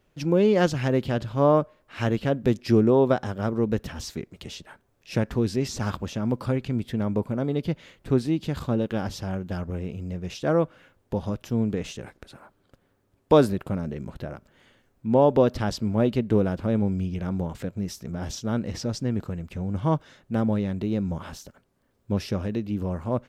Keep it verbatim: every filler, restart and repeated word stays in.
مجموعه‌ای از حرکت‌ها حرکت به جلو و عقب رو به تصویر می‌کشیدن. شاید توضیح سخت باشه، اما کاری که میتونم بکنم اینه که توضیحی که خالق اثر درباره این نوشته رو باهاتون به اشتراک بذارم. بازدید کننده محترم، ما با تصمیم‌هایی که دولت‌هایمون میگیرن موافق نیستیم و اصلاً احساس نمی‌کنیم که اونها نماینده ما هستن. ما شاهد دیوارها